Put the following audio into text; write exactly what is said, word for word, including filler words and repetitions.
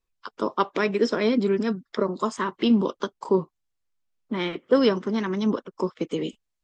atau apa gitu, soalnya judulnya Brongko Sapi Mbok Teguh. Nah, itu yang punya namanya Mbok Teguh B T W.